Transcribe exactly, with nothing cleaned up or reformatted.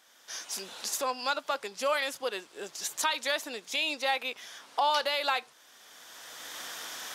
some, some motherfucking Jordans with a, a just tight dress and a jean jacket all day, like.